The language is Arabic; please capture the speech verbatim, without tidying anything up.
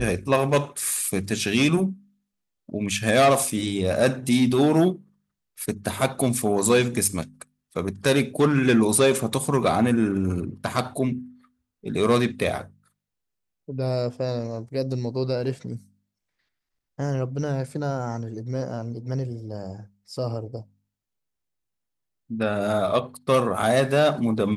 هيتلخبط في تشغيله، ومش هيعرف يأدي دوره في التحكم في وظائف جسمك، فبالتالي كل الوظائف هتخرج عن التحكم الإرادي بتاعك. ده فعلا بجد الموضوع ده قرفني. يعني ربنا يعافينا عن الإدمان، عن إدمان السهر ده. ده أكتر عادة مدمرة